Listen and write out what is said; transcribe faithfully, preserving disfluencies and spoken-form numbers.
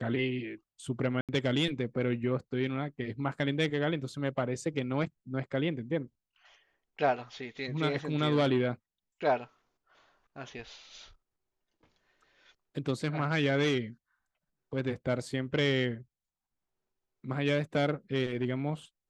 Cali supremamente caliente, pero yo estoy en una que es más caliente que Cali, entonces me parece que no es, no es caliente, ¿entiendes? Claro, sí, tiene, es una, tiene es como una sentido. dualidad. Claro, así es. Entonces, más Ah, allá de, pues, de estar siempre, más allá de estar, eh, digamos,